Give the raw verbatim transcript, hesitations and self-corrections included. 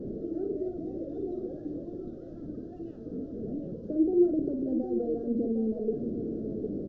ಕಂಠಮಾಡಿ ಪಟ್ಟಣದ ಬೈರಾನ್ ಜಮೀನಿನಲ್ಲಿ